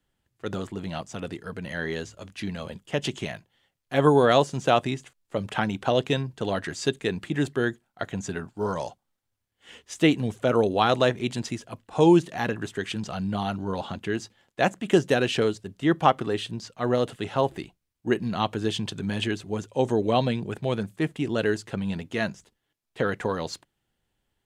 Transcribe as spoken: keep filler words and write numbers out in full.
for those living outside of the urban areas of Juneau and Ketchikan. Everywhere else in Southeast, from tiny Pelican to larger Sitka and Petersburg, are considered rural. State and federal wildlife agencies opposed added restrictions on non-rural hunters. That's because data shows the deer populations are relatively healthy. Written opposition to the measures was overwhelming, with more than fifty letters coming in against. Territorial